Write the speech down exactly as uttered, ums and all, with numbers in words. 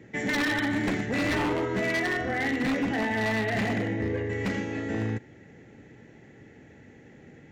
We all made a brand new path.